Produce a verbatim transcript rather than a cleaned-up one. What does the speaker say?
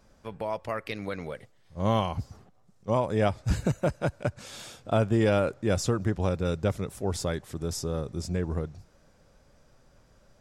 a ballpark in Wynwood. Oh, well, yeah. uh, the uh, yeah, certain people had uh, definite foresight for this uh, this neighborhood.